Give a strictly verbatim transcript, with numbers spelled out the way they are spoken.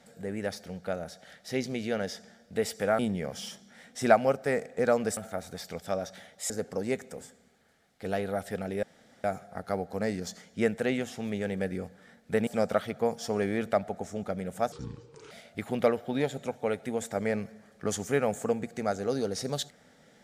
de vidas truncadas, seis millones de esperanzas, niños. Si la muerte era un desastre, destrozadas, de proyectos que la irracionalidad acabó con ellos, y entre ellos un millón y medio de niños. No trágico, sobrevivir tampoco fue un camino fácil. Y junto a los judíos otros colectivos también lo sufrieron, fueron víctimas del odio. Les hemos